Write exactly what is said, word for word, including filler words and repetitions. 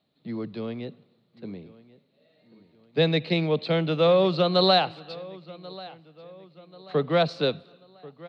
You are doing it to me. Then the king will turn to those on the left. Progressive.